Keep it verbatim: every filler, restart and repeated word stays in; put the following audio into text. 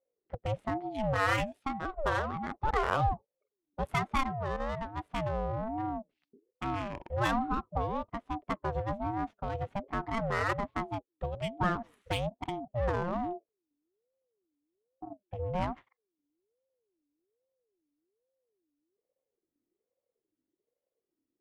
tô pensando demais, isso é normal, é natural. Você é um ser humano, você não, é, não é um robô pra sempre estar fazendo as mesmas coisas, ser programado a fazer tudo igual sempre. Não. Entendeu?